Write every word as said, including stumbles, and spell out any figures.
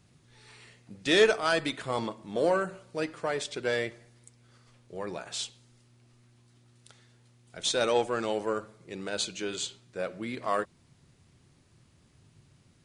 Did I become more like Christ today or less? I've said over and over in messages that we are